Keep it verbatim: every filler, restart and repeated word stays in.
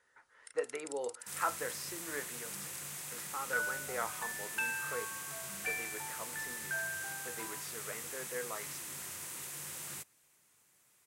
that they will have their sin revealed. And Father, when they are humbled, we pray that they would come to you, that they would surrender their lives to you.